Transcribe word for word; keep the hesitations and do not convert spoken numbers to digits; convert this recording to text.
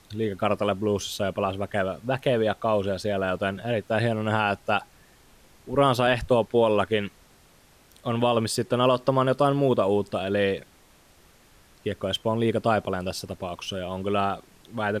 Liigakartalle Bluesissa ja pelasi väkevä, väkeviä kausia siellä, joten erittäin hieno nähdä, että uransa ehtoa puolellakin on valmis sitten aloittamaan jotain muuta uutta, eli Kiekko Espoon Liigataipaleen tässä tapauksessa, ja on kyllä väitän